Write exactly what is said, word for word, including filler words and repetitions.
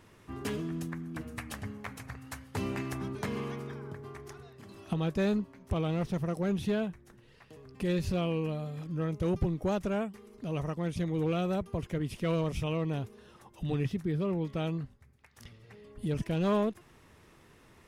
Emetent per la nostra freqüència, que és el noranta-u punt quatre de la freqüència modulada pels que visqueu a Barcelona o municipis del voltant, i els que no,